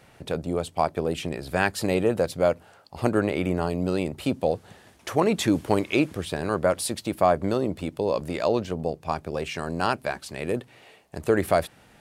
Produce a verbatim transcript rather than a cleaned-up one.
of the U S population is vaccinated. That's about one hundred eighty-nine million people. twenty-two point eight percent, or about sixty-five million people of the eligible population, are not vaccinated, and thirty-five